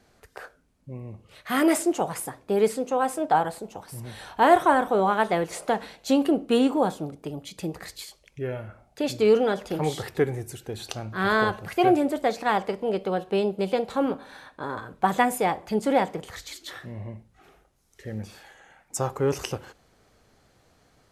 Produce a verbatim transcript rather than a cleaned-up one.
Хаанаас нь ч угаасан, дээрээс нь ч угаасан, доороос нь ч угаасан. Ойрхон ойрхон угаагаал авил өстой жинхэнэ бэйгүү болно гэдэг юм чи тэнд гарч ирнэ. Тийм шүү дээ, ер нь бол тийм. Хамаг бактерийн тэнцвэртэй ажиллагаа. Аа, бактерийн тэнцвэртэй ажиллагаа алдагдана гэдэг бол биед нэлээд том баланс тэнцвэрийн алдагдал гарч ирж байгаа. Тийм ээ. За, окей, ойлголоо.